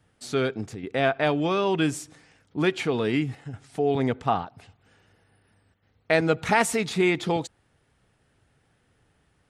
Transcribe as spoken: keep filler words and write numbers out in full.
certainty. Our, our world is literally falling apart. And the passage here talks